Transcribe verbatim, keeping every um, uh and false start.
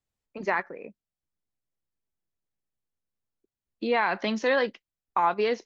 Exactly. Yeah, things that are like obvious